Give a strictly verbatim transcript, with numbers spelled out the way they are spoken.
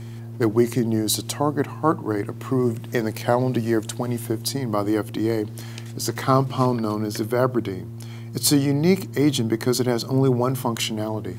that we can use the target heart rate approved in the calendar year of twenty fifteen by the F D A is a compound known as ivabradine. It's a unique agent because it has only one functionality.